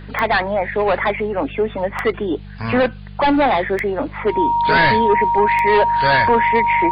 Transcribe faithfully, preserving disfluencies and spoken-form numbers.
台长您也说过，它是一种修行的次第，嗯、就是关键来说是一种次第。对，第一个是布施，对，布施持